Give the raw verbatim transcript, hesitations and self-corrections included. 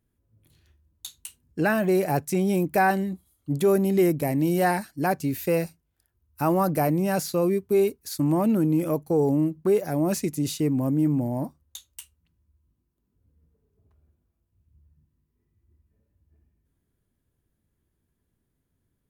Lánrè àti Yínká ń jó nílé Ganiya láti fẹ́. Àwọn Ganiya sọ wípé Sùmọ́nù ni ọkọ òun pé àwọn sì ti ṣe mọ̀-mí-mọ̀-ọ́.